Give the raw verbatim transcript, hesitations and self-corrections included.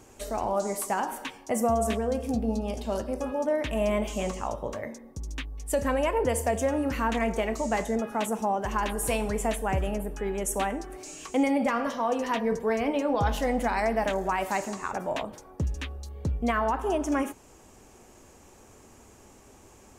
for all of your stuff, as well as a really convenient toilet paper holder and hand towel holder. So coming out of this bedroom, you have an identical bedroom across the hall that has the same recessed lighting as the previous one. And then down the hall, you have your brand new washer and dryer that are Wi-Fi compatible. Now walking into my